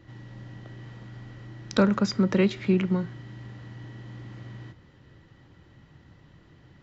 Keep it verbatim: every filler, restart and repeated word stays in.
только смотреть фильмы